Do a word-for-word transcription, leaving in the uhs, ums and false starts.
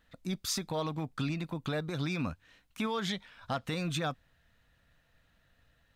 e psicólogo clínico Kleber Lima, que hoje atende a